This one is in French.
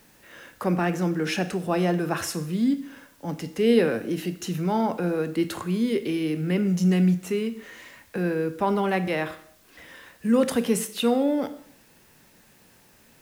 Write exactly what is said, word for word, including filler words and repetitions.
comme par exemple le château royal de Varsovie, ont été euh, effectivement euh, détruits et même dynamités euh, pendant la guerre. L'autre question